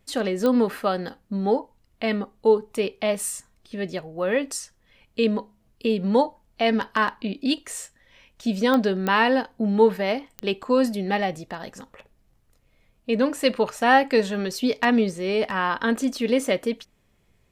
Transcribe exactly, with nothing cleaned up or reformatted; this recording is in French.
sur les homophones mots, M O T S, qui veut dire words, et, mo- et maux, M A U X, qui vient de mal ou mauvais, les causes d'une maladie par exemple. Et donc c'est pour ça que je me suis amusée à intituler cet épisode